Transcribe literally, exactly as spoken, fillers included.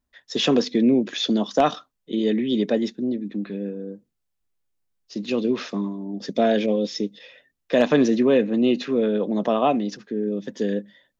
C'est chiant parce que nous, en plus, on est en retard et lui, il est pas disponible. Donc, euh, c'est dur de ouf. Hein. On sait pas, genre, c'est qu'à la fin, il nous a dit, ouais, venez et tout, euh, on en parlera. Mais sauf que, en fait, euh,